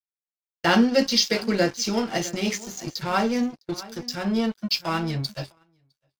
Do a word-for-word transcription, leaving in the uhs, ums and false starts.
Dann wird die Spekulation als nächstes Italien, Großbritannien und Spanien treffen.